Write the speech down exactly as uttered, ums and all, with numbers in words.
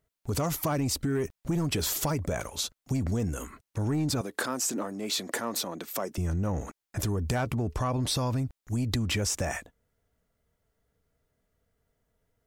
With our fighting spirit, we don't just fight battles, we win them. Marines are the constant our nation counts on to fight the unknown. And through adaptable problem solving, we do just that.